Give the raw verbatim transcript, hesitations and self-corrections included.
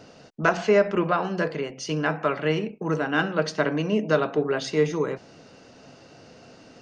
Va fer aprovar un decret, signat pel rei, ordenant l'extermini de la població jueva.